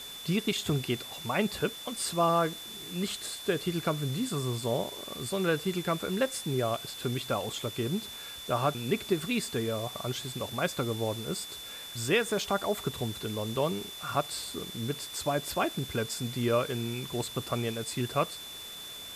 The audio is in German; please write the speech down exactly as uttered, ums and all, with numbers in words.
Die Richtung geht auch mein Tipp. Und zwar nicht der Titelkampf in dieser Saison, sondern der Titelkampf im letzten Jahr ist für mich da ausschlaggebend. Da hat Nick de Vries, der ja anschließend auch Meister geworden ist, sehr, sehr stark aufgetrumpft in London, hat mit zwei zweiten Plätzen, die er in Großbritannien erzielt hat,